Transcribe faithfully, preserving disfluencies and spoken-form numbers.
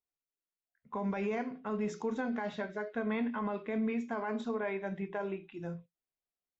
Com veiem, el discurs encaixa exactament amb el que hem vist abans sobre identitat líquida.